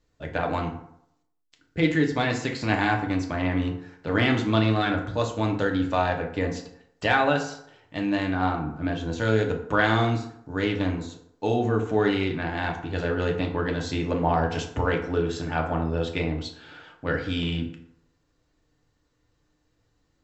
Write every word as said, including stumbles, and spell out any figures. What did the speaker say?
like that one. Patriots minus six and a half against Miami. The Rams money line of plus one thirty-five against Dallas. And then um, I mentioned this earlier, the Browns, Ravens over forty-eight and a half, because I really think we're going to see Lamar just break loose and have one of those games where he